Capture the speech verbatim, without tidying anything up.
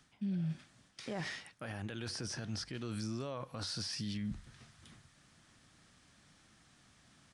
Mm. Ja. Og jeg har endda lyst til at tage den skridtet videre og så sige,